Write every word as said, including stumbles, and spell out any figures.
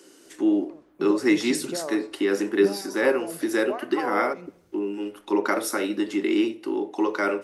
Tipo, os registros que, que as empresas fizeram, fizeram tudo errado. Não colocaram saída direito, ou colocaram